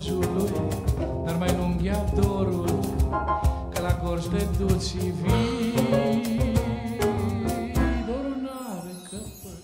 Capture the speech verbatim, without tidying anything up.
Dar mai lunghea dorul ca la corci de duci vii.